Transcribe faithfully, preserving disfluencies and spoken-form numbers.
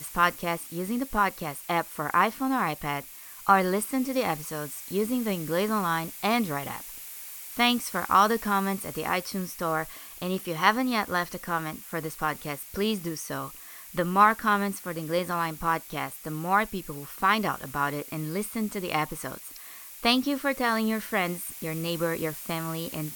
this podcast using the podcast app for iPhone or iPad, or listen to the episodes using the Inglês Online Android app. Thanks for all the comments at the iTunes Store, and if you haven't yet left a comment for this podcast, please do so. The more comments for the Inglês Online podcast, the more people will find out about it and listen to the episodes. Thank you for telling your friends, your neighbor, your family, and